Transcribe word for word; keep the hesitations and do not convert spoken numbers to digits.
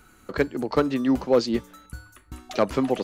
Ihr könnt über Continue quasi, ich glaube fünf oder